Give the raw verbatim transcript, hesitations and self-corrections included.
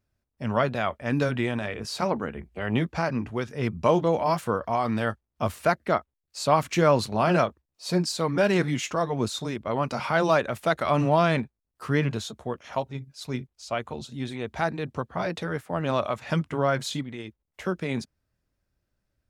And right now, EndoDNA is celebrating their new patent with a BOGO offer on their Effecca soft gels lineup. Since so many of you struggle with sleep, I want to highlight Effecca Unwind, created to support healthy sleep cycles using a patented proprietary formula of hemp-derived C B D terpenes